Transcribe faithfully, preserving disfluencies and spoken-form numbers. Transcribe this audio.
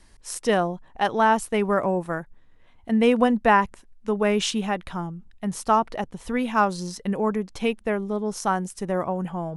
Still, at last they were over, and they went back the way she had come, and stopped at the three houses in order to take their little sons to their own home.